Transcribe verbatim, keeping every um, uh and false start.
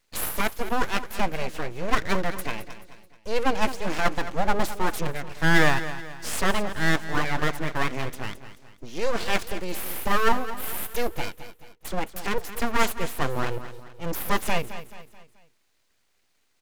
acceptable activity for you to undertake, even if you have the brutal misfortune of uh, shutting off while you're about to make a right-hand turn. You have to be so stupid to attempt to rescue someone in such a